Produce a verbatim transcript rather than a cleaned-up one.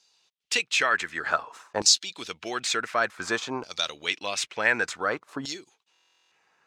Take charge of your health and speak with a board-certified physician about a weight loss plan that's right for you.